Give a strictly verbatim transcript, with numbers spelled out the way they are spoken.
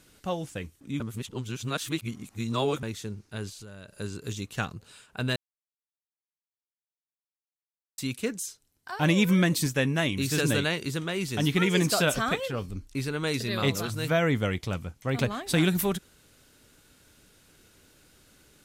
poll thing. You have information om just next week. You, you know information as uh, as as you can, and then to your kids. Oh. And he even mentions their names. He says he? their name. He's amazing, and you can oh, even insert a picture of them. He's an amazing man. It's isn't he? very very clever. Very clever. Like so that. You're looking forward to.